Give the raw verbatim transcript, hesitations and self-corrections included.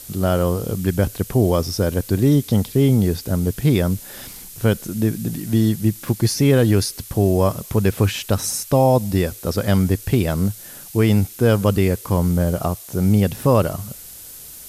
lära och bli bättre på, alltså så här, retoriken kring just M V P:n. För att det, vi, vi fokuserar just på, på det första stadiet, alltså M V P:n, och inte vad det kommer att medföra.